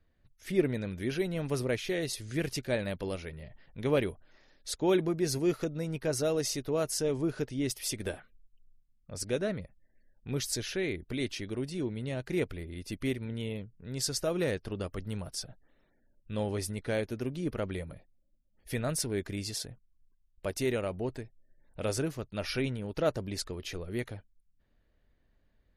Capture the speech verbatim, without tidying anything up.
Фирменным движением возвращаясь в вертикальное положение. Говорю: сколь бы безвыходной ни казалась ситуация, выход есть всегда. С годами мышцы шеи, плечи и груди у меня окрепли, и теперь мне не составляет труда подниматься. Но возникают и другие проблемы. Финансовые кризисы, потеря работы, разрыв отношений, утрата близкого человека.